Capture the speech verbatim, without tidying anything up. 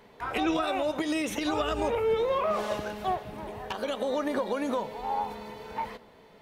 Iluha mo, bilis! Iluha mo! Ako na, kukunin ko, kunin ko!